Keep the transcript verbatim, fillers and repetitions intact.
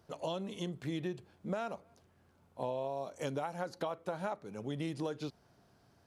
unimpeded manner. Uh, and that has got to happen, and we need legislation.